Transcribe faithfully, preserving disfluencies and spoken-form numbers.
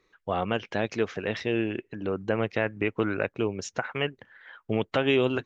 وعملت اكل، وفي الاخر اللي قدامك قاعد بياكل الاكل ومستحمل، ومضطر يقول لك